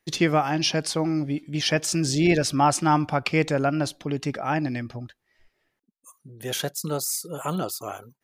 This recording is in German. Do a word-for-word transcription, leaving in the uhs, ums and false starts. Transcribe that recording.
positive Einschätzung. Wie, wie schätzen Sie das Maßnahmenpaket der Landespolitik ein in dem Punkt? Wir schätzen das anders ein.